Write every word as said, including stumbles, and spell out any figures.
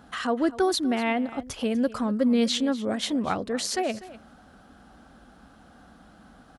How would those men obtain the combination of Russian Wilder's safe?